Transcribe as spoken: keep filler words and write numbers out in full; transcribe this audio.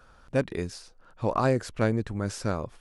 That is how I explain it to myself.